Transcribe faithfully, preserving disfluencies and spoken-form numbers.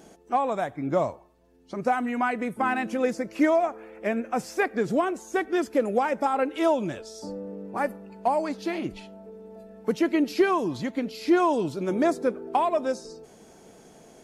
All of that can go. Sometimes you might be financially secure, and a sickness, one sickness can wipe out an illness. Life always change. But you can choose. You can choose in the midst of all of this